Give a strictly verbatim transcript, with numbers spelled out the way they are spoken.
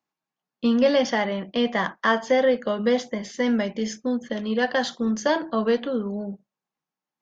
Ingelesaren eta atzerriko beste zenbait hizkuntzen irakaskuntzan hobetu dugu.